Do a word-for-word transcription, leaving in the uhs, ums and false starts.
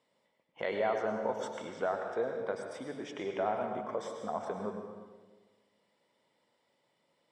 Herr Jarzembowski sagte, das Ziel bestehe darin, die Kosten auf den Nutzen